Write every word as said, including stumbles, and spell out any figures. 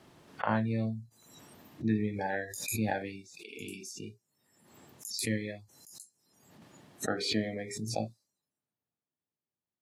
audio, doesn't really matter. You can have A A C stereo for stereo mix and stuff.